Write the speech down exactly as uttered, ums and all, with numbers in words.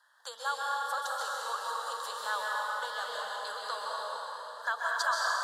Tiến Long, Phó Chủ tịch Hội hữu nghị Việt Lào, đây là một yếu tố khá quan trọng